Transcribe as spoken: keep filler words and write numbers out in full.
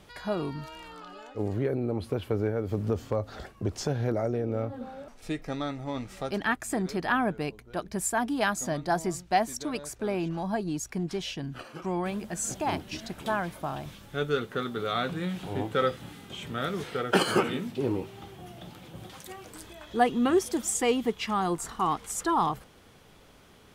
comb. وفي عندنا مستشفى زي هذا في الضفة بتسهل علينا. In accented Arabic, Doctor Sagi Asa does his best to explain Mohayi's condition, drawing a sketch to clarify. هذا الكلب العادي في طرف شمال وطرف يمين. Like most of Save a Child's Heart staff,